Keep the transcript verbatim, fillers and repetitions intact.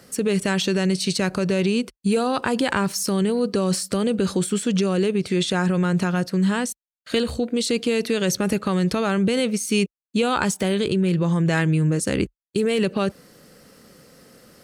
بهتر شدن چیچکا دارید یا اگه افسانه و داستان به خصوص و جالبی توی شهر و منطقتون هست، خیلی خوب میشه که توی قسمت کامنت ها برام بنویسید یا از طریق ایمیل با هم در میون بذارید. ایمیل پاد